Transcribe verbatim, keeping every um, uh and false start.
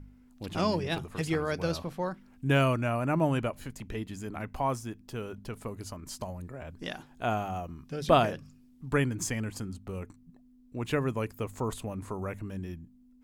Which oh I'm yeah, have you read well. those before? No, no, and I'm only about fifty pages in. I paused it to to focus on Stalingrad. Yeah, um, those but are good. Brandon Sanderson's book, whichever like the first one for recommended